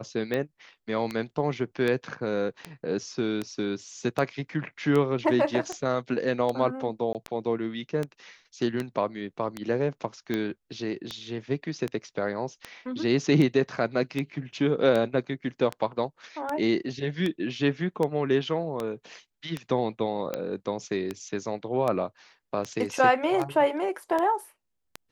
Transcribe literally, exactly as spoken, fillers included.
semaine, mais en même temps, je peux être euh, euh, ce, ce- cette agriculture, je vais dire, simple et normale Mhm. pendant, pendant le week-end. C'est l'une parmi, parmi les rêves parce que j'ai, j'ai vécu cette expérience. Mhm. J'ai essayé d'être un agriculteur, euh, un agriculteur, pardon, Ouais. et j'ai vu, j'ai vu comment les gens euh, vivent dans, dans, euh, dans ces, ces endroits-là. Bah, Et c'est, tu c'est as aimé, pas tu as aimé l'expérience?